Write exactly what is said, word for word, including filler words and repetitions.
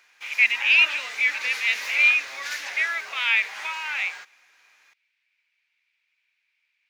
And an angel appeared to them, and they were terrified. Why?